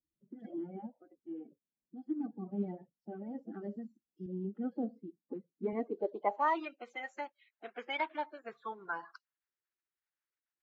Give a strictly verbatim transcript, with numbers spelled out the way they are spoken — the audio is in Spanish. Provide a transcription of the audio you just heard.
porque no se me ocurría, ¿sabes? A veces, incluso si pues llegas y platicas, ay, empecé a hacer, empecé a ir a clases de Zumba.